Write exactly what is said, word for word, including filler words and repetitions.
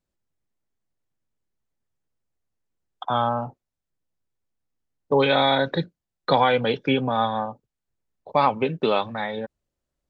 À, tôi ờ, thích coi mấy phim ờ, khoa học viễn tưởng này,